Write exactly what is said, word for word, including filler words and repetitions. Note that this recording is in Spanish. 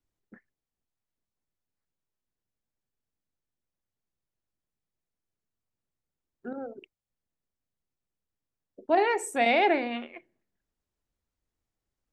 Mm, puede ser, ¿eh?